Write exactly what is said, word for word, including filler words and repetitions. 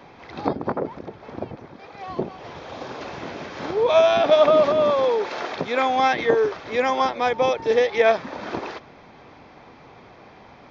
Whoa! You don't want your, you don't want my boat to hit you.